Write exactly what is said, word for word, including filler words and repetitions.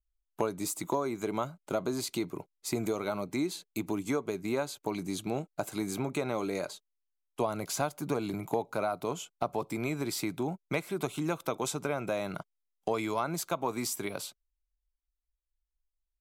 Πολιτιστικό Ίδρυμα Τραπέζης Κύπρου. Συνδιοργανωτής Υπουργείο Παιδείας, Πολιτισμού, Αθλητισμού και Νεολαίας. Το ανεξάρτητο ελληνικό κράτος από την ίδρυσή του μέχρι το χίλια οκτακόσια τριάντα ένα. Ο Ιωάννης Καποδίστριας.